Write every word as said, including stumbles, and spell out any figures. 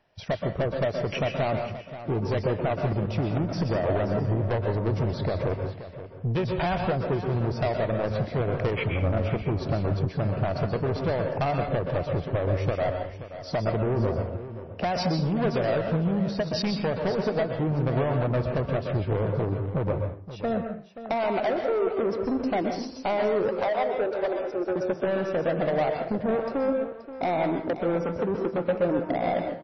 Constructive protests that shut down the executive council two weeks ago when the vote was originally scheduled. This past Wednesday's meeting was held at a more secure location, the New Hampshire Police Standards and Training Council, but there were still a ton of protesters where we shut up some of the movement. Cassidy, you were there. Can you set the scene for us? What was it like being in the room when those protesters were there? Sure. Um, I would say it was pretty tense. I, I hadn't been to one of these meetings before, so I don't have a lot to compare it to. Um, but there was a pretty significant uh,